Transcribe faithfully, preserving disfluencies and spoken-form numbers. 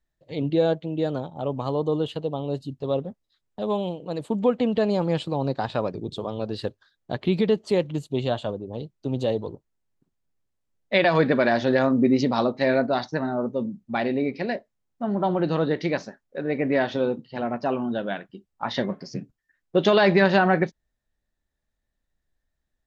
India টিন্ডিয়া না, আরো ভালো দলের সাথে বাংলাদেশ জিততে পারবে। এবং মানে ফুটবল টিমটা নিয়ে আমি আসলে অনেক আশাবাদী, বুঝছো, বাংলাদেশের। ক্রিকেটের চেয়ে অ্যাটলিস্ট বেশি আশাবাদী ভাই, তুমি যাই বলো। এটা হইতে পারে আসলে, এখন বিদেশি ভালো প্লেয়াররা তো আসছে, মানে ওরা তো বাইরে লিগে খেলে। তো মোটামুটি ধরো যে ঠিক আছে, এদেরকে দিয়ে আসলে খেলাটা চালানো যাবে আর কি, আশা করতেছি। তো চলো একদিন আসলে আমরা একটা